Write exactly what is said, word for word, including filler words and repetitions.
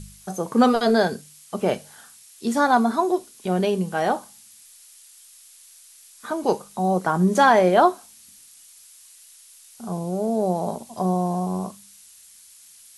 알았어. 그러면은, 오케이. 이 사람은 한국 연예인인가요? 한국, 어, 남자예요? 어, 어,